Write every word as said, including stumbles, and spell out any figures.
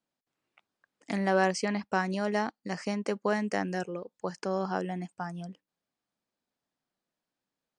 En la versión española, la gente puede entenderlo, pues todos hablan español.